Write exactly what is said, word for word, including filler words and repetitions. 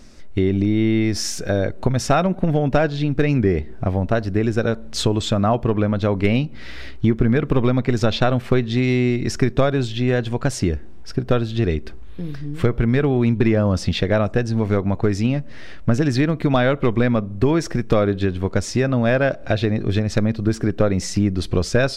Eles é, começaram com vontade de empreender. A vontade deles era solucionar o problema de alguém. E o primeiro problema que eles acharam foi de escritórios de advocacia, escritórios de direito. Uhum. Foi o primeiro embrião, assim, chegaram até a desenvolver alguma coisinha, mas eles viram que o maior problema do escritório de advocacia não era a, o gerenciamento do escritório em si, dos processos,